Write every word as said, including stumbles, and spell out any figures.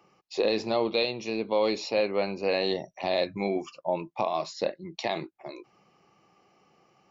"There's no danger," the boys said when they had moved on past the encampment.